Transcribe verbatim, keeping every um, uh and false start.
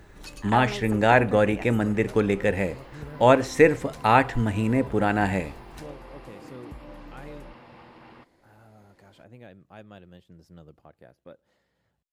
माँ श्रृंगार गौरी के मंदिर को लेकर है और सिर्फ आठ महीने पुराना है।